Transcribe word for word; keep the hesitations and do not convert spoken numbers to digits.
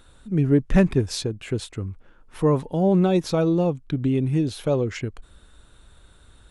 Me repenteth, said Tristram, for of all knights I love to be in his fellowship.